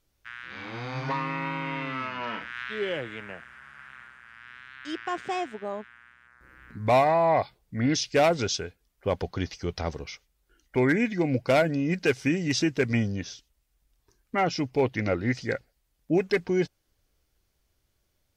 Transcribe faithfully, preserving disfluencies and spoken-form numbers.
Τι έγινε? Είπα φεύγω. Μπα, μη σκιάζεσαι, του αποκρίθηκε ο Ταύρος. Το ίδιο μου κάνει είτε φύγεις είτε μείνεις. Να σου πω την αλήθεια, ούτε που ήρθα